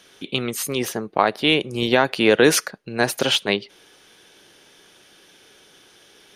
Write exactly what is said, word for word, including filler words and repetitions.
і міцні симпатії ніякий риск не страшний.